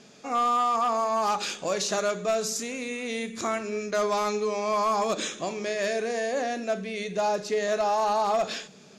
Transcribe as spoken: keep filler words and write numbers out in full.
ओ शरबसी खंड वांगो ओ मेरे नबी दा चेहरा